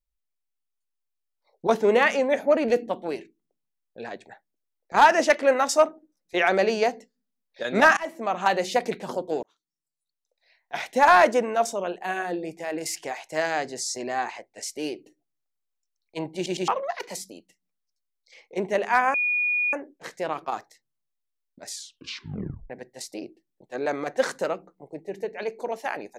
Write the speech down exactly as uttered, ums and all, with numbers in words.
وثنائي محوري للتطوير الهجمة. فهذا شكل النصر في عملية يعني ما أثمر هذا الشكل كخطورة. احتاج النصر الآن لتاليسكا، احتاج السلاح التسديد. انتشار مع تسديد. انت الآن اختراقات بس بالتسديد. انت لما تخترق ممكن ترتد عليك كرة ثانية